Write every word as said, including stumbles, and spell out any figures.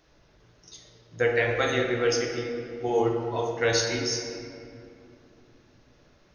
The Temple University Board of Trustees.